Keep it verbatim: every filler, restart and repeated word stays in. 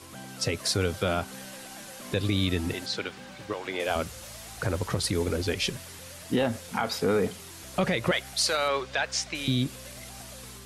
take sort of uh, the lead in, in sort of rolling it out kind of across the organization. Yeah, absolutely. Okay, great. So that's the